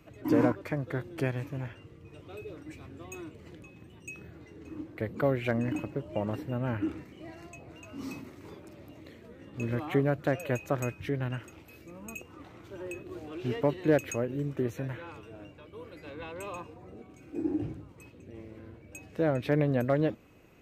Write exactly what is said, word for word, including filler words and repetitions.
Chạy là khăn cực kia đây thế này. Cái câu răng này phải bỏ nó thế nào nè. Là chú nó chạy kia cho là chú nè nè. Thì bóp liệt cho im tí thế này. Thế là trên này nhà đó nhận